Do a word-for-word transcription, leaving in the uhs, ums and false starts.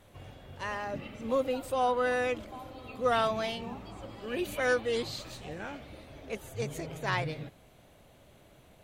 Uh, moving forward, growing, refurbished. Yeah. It's it's exciting.